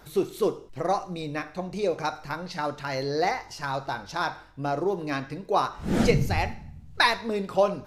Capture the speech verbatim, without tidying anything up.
สุดๆเพราะมีนักท่องเที่ยวครับทั้งชาวไทยและชาวต่างชาติมาร่วมงานถึงกว่า เจ็ดแสนแปดหมื่น คน